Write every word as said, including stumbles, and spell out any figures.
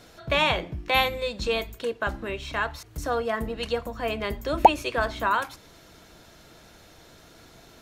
ten. ten legit K-pop merch shops. So, yan, bibigyan ko kayo ng two physical shops.